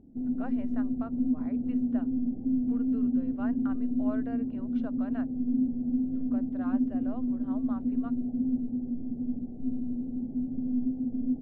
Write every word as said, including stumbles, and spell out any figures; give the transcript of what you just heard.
म्हाका हें सांगपाक वायट दिसता, पूण दुर्दैवान आमी ऑर्डर घेवंक शकनात. तुका त्रास जालो म्हूण हांव माफी मागतां.